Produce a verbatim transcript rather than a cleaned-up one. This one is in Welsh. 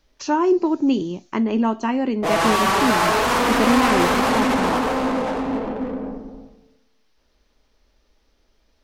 Tra ein bod ni yn aelodau o'r Undeb Newydd Cymraeg gyda'n newid